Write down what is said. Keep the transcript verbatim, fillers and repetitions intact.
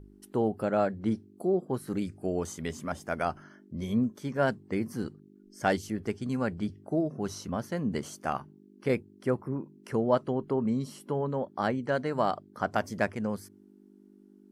党から立候補する意向を示しましたが、人気が出ず、最終的には立候補しませんでした。結局、共和党と民主党の間では形だけの